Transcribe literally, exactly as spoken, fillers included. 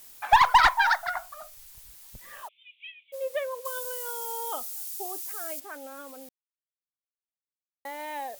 ดีใจมากๆเลยอ่ะผู้ชายฉันนะมันแย่